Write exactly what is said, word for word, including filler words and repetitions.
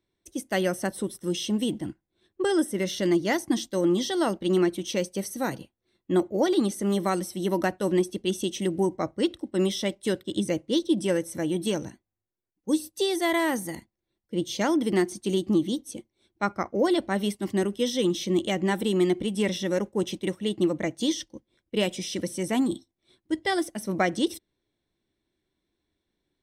стоял с отсутствующим видом. Было совершенно ясно, что он не желал принимать участие в сваре. Но Оля не сомневалась в его готовности пресечь любую попытку помешать тетке из опеки делать свое дело. «Пусти, зараза!» – кричал двенадцатилетний Витя, пока Оля, повиснув на руке женщины и одновременно придерживая рукой четырехлетнего братишку, прячущегося за ней, пыталась освободить